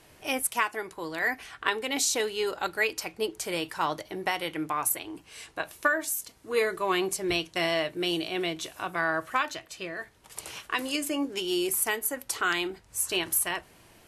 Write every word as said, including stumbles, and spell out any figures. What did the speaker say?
It's Catherine Pooler. I'm going to show you a great technique today called embedded embossing. But first, we're going to make the main image of our project here. I'm using the Sense of Time stamp set.